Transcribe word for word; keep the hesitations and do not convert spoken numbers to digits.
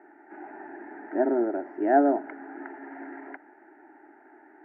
Perro desgraciado.